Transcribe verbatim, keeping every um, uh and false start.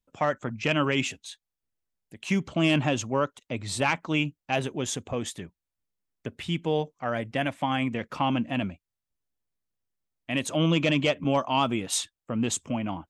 apart for generations. The Q plan has worked exactly as it was supposed to. The people are identifying their common enemy. And it's only going to get more obvious from this point on.